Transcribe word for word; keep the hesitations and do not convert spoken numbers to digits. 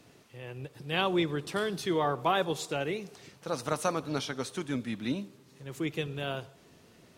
And now we return to our Bible study. Teraz wracamy do naszego studium Biblii. And if we can uh,